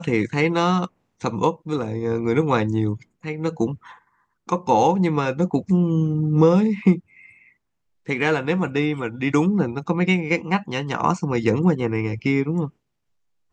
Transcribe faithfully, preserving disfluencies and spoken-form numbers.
thì thấy nó sầm uất với lại ờ, người nước ngoài nhiều, thấy nó cũng có cổ nhưng mà nó cũng mới. Thiệt ra là nếu mà đi mà đi đúng là nó có mấy cái ngách nhỏ nhỏ xong rồi dẫn qua nhà này nhà kia đúng không?